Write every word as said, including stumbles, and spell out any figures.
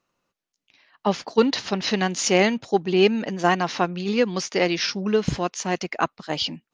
Aufgrund von finanziellen Problemen in seiner Familie musste er die Schule vorzeitig abbrechen.